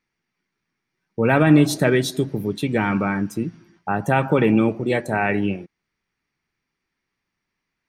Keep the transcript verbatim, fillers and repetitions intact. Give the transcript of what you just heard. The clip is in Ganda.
Olaba n'ekitabo ekitukuvu kigamba nti, ataakole n'okulya taalyenga.